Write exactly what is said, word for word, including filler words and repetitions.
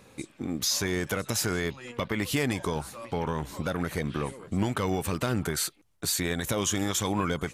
se tratase de papel higiénico, por dar un ejemplo. Nunca hubo faltantes. Si en Estados Unidos a uno le apetece